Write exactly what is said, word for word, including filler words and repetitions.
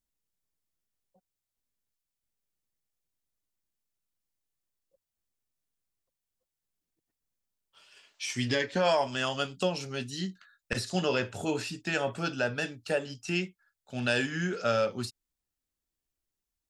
Je suis d'accord, mais en même temps, je me dis, est-ce qu'on aurait profité un peu de la même qualité qu'on a eue euh, aussi